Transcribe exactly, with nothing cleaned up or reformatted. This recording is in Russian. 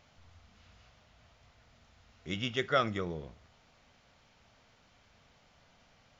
идите к ангелу